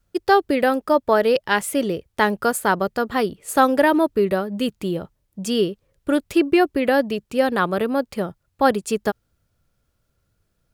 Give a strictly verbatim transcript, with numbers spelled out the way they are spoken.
ଲଳିତପିଡ଼ଙ୍କ ପରେ ଆସିଲେ ତାଙ୍କ ସାବତ ଭାଇ ସଂଗ୍ରାମପିଡ଼ ଦ୍ୱିତୀୟ, ଯିଏ ପୃଥିବ୍ୟପିଡ଼ ଦ୍ୱିତୀୟ ନାମରେ ମଧ୍ୟ ପରିଚିତ ।